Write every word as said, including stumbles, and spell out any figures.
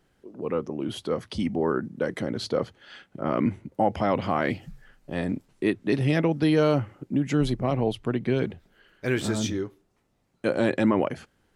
what other loose stuff, keyboard, that kind of stuff, um, all piled high. And it, it handled the uh, New Jersey potholes pretty good. And it was just um, you? Uh, and my wife.